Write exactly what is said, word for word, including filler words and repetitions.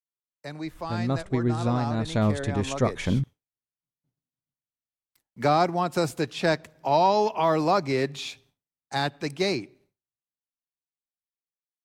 And we find must that we resign ourselves to destruction. Luggage. God wants us to check all our luggage at the gate.